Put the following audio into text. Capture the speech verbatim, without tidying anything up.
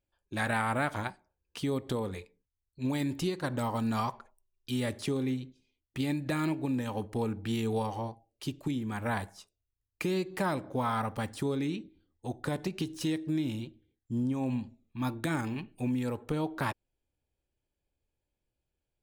Lararaka ki otole ngwen tye ka doko nok i acholi pien dano guneko pol bie woko ki kwi marac. Ke kal kwaro pa choli okati ki cik ni nyum magang omiro pe okat